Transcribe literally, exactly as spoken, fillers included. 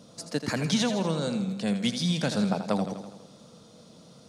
때 단기적으로는 그냥 위기가 저는 맞다고 보고